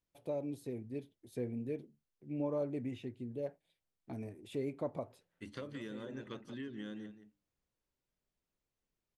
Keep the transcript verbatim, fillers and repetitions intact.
taraftarını sevdir, sevindir. Moralli bir şekilde hani şeyi kapat. E tabii yani aynı katılıyorum yani.